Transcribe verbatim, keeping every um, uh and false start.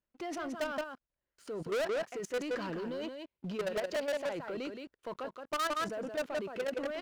ते सांगता सगळ्यो एक्सेसरी घालूनय गियराच्या हे सायकलीक फकत पांच हजार रुपया फारीक केले तुवें?